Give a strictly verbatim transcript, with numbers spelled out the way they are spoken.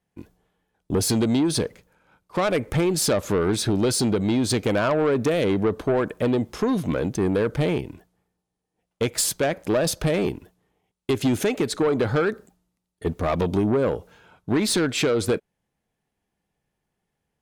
Listen to music. Chronic pain sufferers who listen to music an hour a day report an improvement in their pain. Expect less pain. If you think it's going to hurt, it probably will. Research shows that